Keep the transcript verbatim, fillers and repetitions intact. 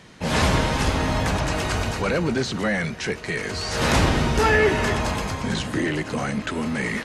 Whatever this grand trick is, is really going to amaze.